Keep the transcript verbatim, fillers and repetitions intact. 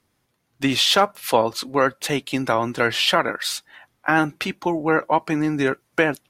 The shopfolk were taking down their shutters, and people were opening their bedrooms.